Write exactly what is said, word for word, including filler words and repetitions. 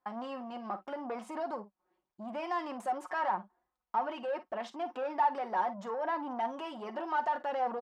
ನೀವ್ ನಿಮ್ ಮಕ್ಳನ್ ಬೆಳ್ಸಿರೋದು ಇದೇನಾ ನಿಮ್ ಸಂಸ್ಕಾರ? ಅವರಿಗೆ ಪ್ರಶ್ನೆ ಕೇಳ್ದಾಗ್ಲೆಲ್ಲ ಜೋರಾಗಿ ನಂಗೆ ಎದುರು ಮಾತಾಡ್ತಾರೆ ಅವರು.